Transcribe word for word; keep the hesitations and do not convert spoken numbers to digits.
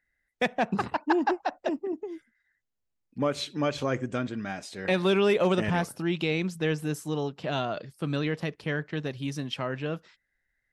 much, much like the Dungeon Master. And literally over the anyway. past three games, there's this little uh, familiar type character that he's in charge of.